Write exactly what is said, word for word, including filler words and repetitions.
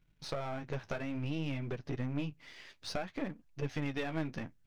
O sea, gastar en mí, invertir en mí. ¿Sabes qué? Definitivamente